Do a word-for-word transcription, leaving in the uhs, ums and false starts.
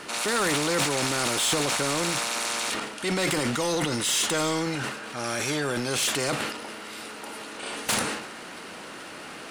Very liberal amount of silicone. Be making a golden stone uh, here in this step.